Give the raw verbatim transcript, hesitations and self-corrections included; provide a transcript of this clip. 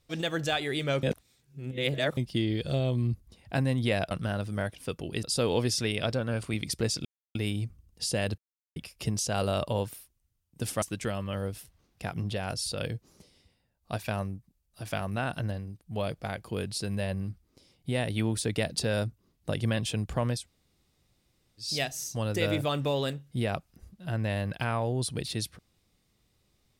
would never doubt your emo. Yep. Yeah. Thank you. Um, and then, yeah, man of American football. is So obviously, I don't know if we've explicitly said like, Kinsella of the front, the drummer of Captain Jazz. So I found I found that and then worked backwards. And then, yeah, you also get to, like you mentioned, Promise. Yes, one of Davey the, Von Bolen. Yeah. And then Owls, which is